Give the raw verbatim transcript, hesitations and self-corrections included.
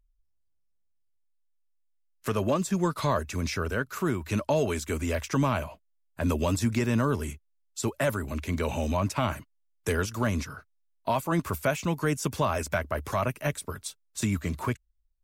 For the ones who work hard to ensure their crew can always go the extra mile, and the ones who get in early so everyone can go home on time, there's Grainger, offering professional-grade supplies backed by product experts so you can quickly